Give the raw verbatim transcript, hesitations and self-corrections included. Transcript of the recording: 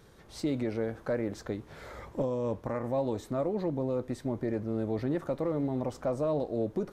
В Сегеже, в Карельской, прорвалось наружу, было письмо, передано его жене, в котором он рассказал о пытках,